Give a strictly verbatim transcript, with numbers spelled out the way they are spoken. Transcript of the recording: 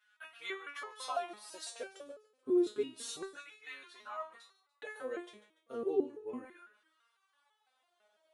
and here at your side is this gentleman, who has been so many years in armies, decorated, an old warrior.